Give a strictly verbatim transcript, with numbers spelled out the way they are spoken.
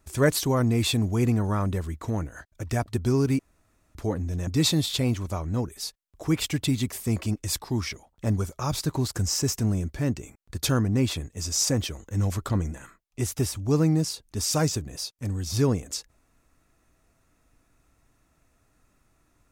Threats to our nation waiting around every corner. Adaptability is important than conditions change without notice. Quick strategic thinking is crucial. And with obstacles consistently impending, determination is essential in overcoming them. It's this willingness, decisiveness, and resilience